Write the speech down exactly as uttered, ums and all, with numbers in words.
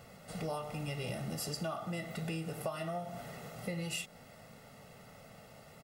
blocking it in. This is not meant to be the final finish.